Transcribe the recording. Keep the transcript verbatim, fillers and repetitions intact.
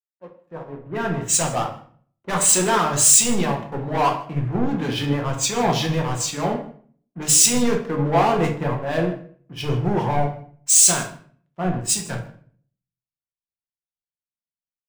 Observez bien les sabbats, car cela a un signe entre moi et vous de génération en génération, le signe que moi, l'Éternel, je vous rends saint. Fin de citation.